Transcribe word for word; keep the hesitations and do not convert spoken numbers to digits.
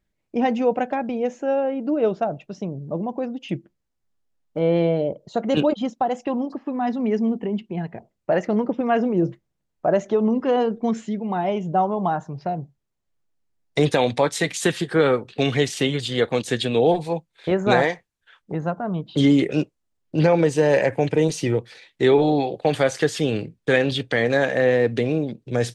irradiou pra cabeça e doeu, sabe? Tipo assim, alguma coisa do tipo. É, Só que depois disso, parece que eu nunca fui mais o mesmo no treino de perna, cara. Parece que eu nunca fui mais o mesmo. Parece que eu nunca consigo mais dar o meu máximo, sabe? Então, pode ser que você fica com receio de acontecer de novo, Exato, né? exatamente. E n- não, mas é, é compreensível. Eu confesso que assim, treino de perna é bem mais